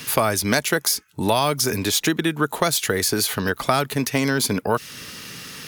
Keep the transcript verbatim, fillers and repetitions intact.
files metrics, logs, and distributed request traces from your cloud containers and or